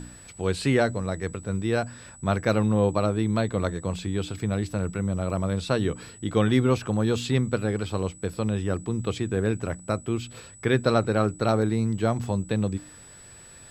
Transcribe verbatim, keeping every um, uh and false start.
poesía con la que pretendía marcar un nuevo paradigma y con la que consiguió ser finalista en el premio Anagrama de Ensayo, y con libros como Yo siempre regreso a los pezones y al punto siete del Tractatus, Creta Lateral Traveling, Joan Fontaine.